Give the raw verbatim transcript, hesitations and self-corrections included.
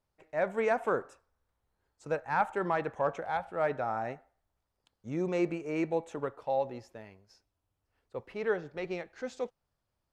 every effort so that after my departure, after I die, you may be able to recall these things. So Peter is making it crystal